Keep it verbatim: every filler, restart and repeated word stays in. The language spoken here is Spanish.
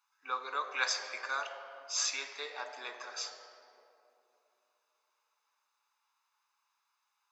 logró clasificar siete atletas.